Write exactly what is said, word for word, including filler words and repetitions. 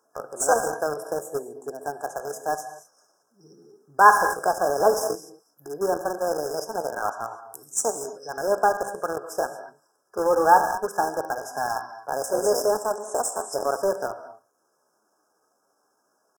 porque me lo ha preguntado usted si tiene tantas avistas, bajo su casa de Leipzig, vivía enfrente de la iglesia en la que trabajaba. Sí, la mayor parte de su producción tuvo lugar justamente para esa, para esa iglesia, que por cierto,